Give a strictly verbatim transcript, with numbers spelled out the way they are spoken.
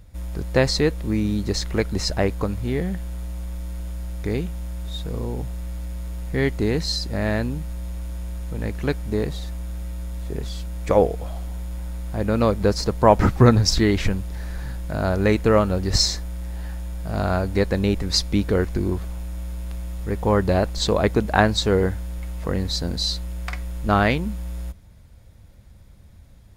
To test it, we just click this icon here. Okay, so here it is, and when I click this, it says Joe. I don't know if that's the proper pronunciation. Uh, later on, I'll just uh, get a native speaker to record that, so I could answer, for instance, nine